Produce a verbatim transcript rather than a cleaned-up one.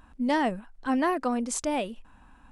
No, I'm not going to stay.